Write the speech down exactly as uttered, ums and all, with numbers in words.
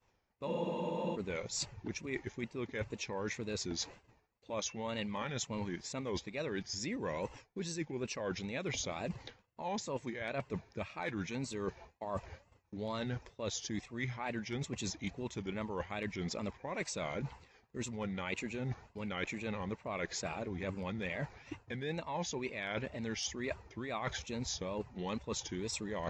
for this, which we, if we look at the charge for this is plus one and minus one, we sum those together, it's zero, which is equal to the charge on the other side. Also, if we add up the, the hydrogens, there are one plus two, three hydrogens, which is equal to the number of hydrogens on the product side. There's one nitrogen, one nitrogen on the product side. We have one there. And then also we add, and there's three, three oxygens, so one plus two is three oxygens.